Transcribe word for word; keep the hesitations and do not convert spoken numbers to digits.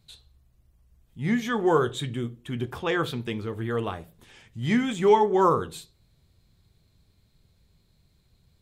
Use your words to, do, to declare some things over your life. Use your words